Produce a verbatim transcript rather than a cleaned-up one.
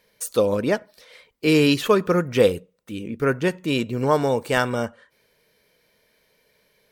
storia e i suoi progetti, i progetti di un uomo che ama